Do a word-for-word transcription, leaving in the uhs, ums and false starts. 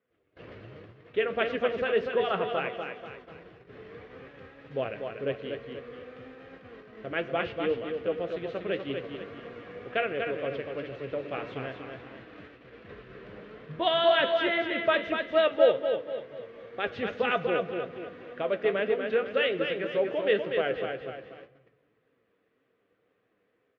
Quem não participa não sai da escola, rapaz. Bora, por aqui. Tá mais baixo que eu, então eu posso seguir só por aqui. O cara não ia colocar o checkpoint assim tão fácil, né? Boa, time! Patifamo! Patifabo! Calma que tem mais um jumps ainda. Isso aqui é só o começo, parça.